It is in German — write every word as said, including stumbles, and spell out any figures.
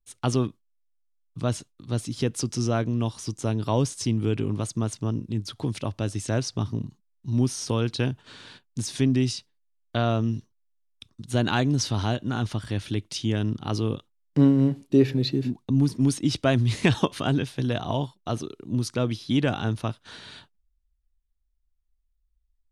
also was, was ich jetzt sozusagen noch sozusagen rausziehen würde und was man in Zukunft auch bei sich selbst machen muss, sollte, das finde ich, ähm, sein eigenes Verhalten einfach reflektieren. Also mhm, definitiv. Muss, muss ich bei mir auf alle Fälle auch, also muss, glaube ich, jeder einfach